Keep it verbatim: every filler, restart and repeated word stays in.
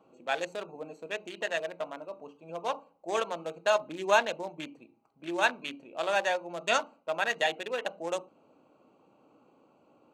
बालेश्वर भुवनेश्वर दीटा जगह तुम मान पोस्टिंग हम कोड मन रखी था बी वन एवं B three B one B three अलग जगह को तुम जापर कोड